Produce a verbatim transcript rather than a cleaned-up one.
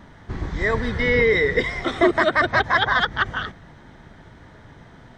Yeah, we did.